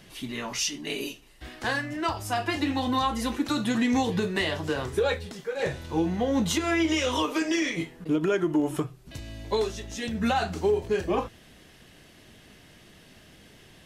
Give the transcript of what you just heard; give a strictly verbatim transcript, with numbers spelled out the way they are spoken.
Filet enchaîné. Euh, non, ça va pas être de l'humour noir, disons plutôt de l'humour de merde. C'est vrai que tu t'y connais. Oh mon dieu, il est revenu. La blague beauf. Oh, j'ai une blague, oh. Oh.